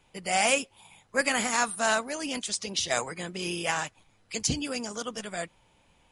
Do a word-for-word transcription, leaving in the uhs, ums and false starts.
Today, we're going to have a really interesting show. We're going to be uh, continuing a little bit of our